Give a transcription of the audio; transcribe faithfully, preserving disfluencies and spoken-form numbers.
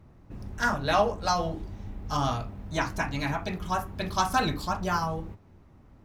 อ้าวแล้วเราเอ่ออยากจัดยังไงครับเป็นคอร์สเป็นคอร์สสั้นหรือคอร์สยาว